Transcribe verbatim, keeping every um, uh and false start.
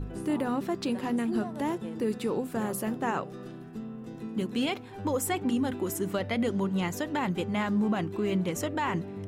từ đó phát triển khả năng hợp tác, tự chủ và sáng tạo. Được biết, bộ sách Bí mật của sự vật đã được một nhà xuất bản Việt Nam mua bản quyền để xuất bản.